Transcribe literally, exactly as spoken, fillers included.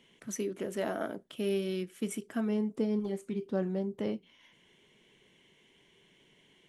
posible, o sea, que físicamente ni espiritualmente